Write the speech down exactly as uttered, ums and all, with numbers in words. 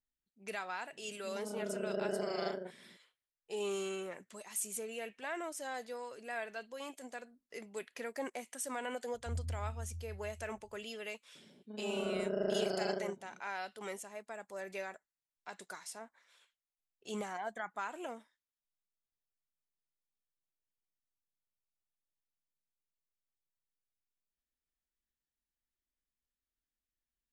grabar y luego enseñárselo a su mamá. Eh, pues así sería el plan, o sea, yo la verdad voy a intentar, eh, bu- creo que en esta semana no tengo tanto trabajo, así que voy a estar un poco libre eh, y estar atenta a tu mensaje para poder llegar a tu casa y nada, atraparlo.